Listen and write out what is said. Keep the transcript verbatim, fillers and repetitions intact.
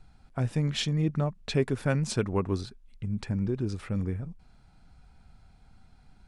I think she need not take offense at what was intended as a friendly help.